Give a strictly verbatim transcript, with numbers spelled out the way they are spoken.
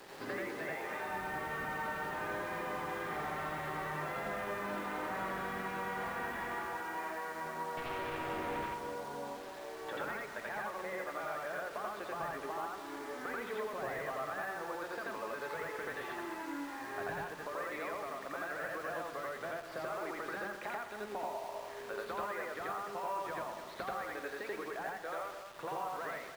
The story of John Paul Jones, starring the distinguished actor Claude Rains.